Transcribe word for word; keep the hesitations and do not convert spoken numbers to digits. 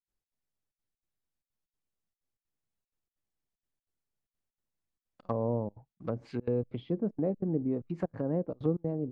اه بس في الشتاء سمعت ان بيبقى في سخانات اظن يعني